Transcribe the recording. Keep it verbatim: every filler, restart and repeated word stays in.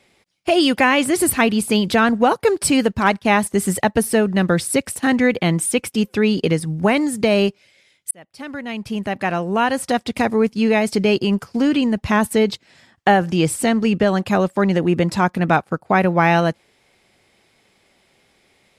Hey, you guys, this is Heidi Saint John. Welcome to the podcast. This is episode number six hundred sixty-three. It is Wednesday, September nineteenth. I've got a lot of stuff to cover with you guys today, including the passage of the Assembly bill in California that we've been talking about for quite a while.